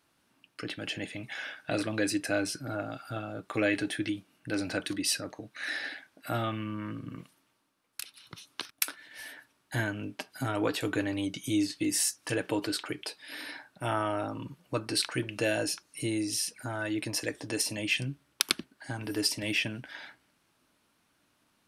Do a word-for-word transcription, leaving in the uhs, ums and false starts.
pretty much anything, as long as it has uh, uh, Collider two D. It doesn't have to be circle. Um, and uh, what you're gonna need is this teleporter script. Um, what the script does is uh, you can select the destination, and the destination